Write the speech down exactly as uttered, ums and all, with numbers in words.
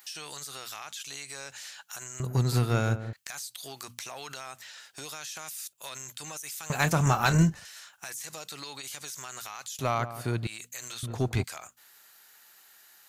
unsere Ratschläge an unsere Gastro-Geplauder-Hörerschaft. Und Thomas, ich fange einfach mal an. Als Hepatologe, ich habe jetzt mal einen Ratschlag für die Endoskopiker.